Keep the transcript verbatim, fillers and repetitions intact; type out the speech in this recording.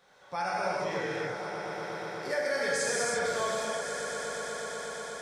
para aplaudir e agradecer a pessoa